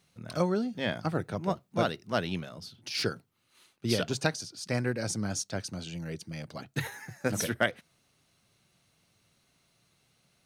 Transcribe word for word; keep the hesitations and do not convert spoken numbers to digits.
Oh, really? Yeah. I've heard a couple. A lot, of, lot of emails. Sure. But yeah, so. just text standard S M S text messaging rates may apply. That's okay. right.